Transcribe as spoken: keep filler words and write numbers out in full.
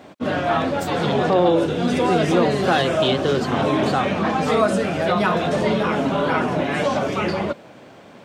然后运用在别的产物上。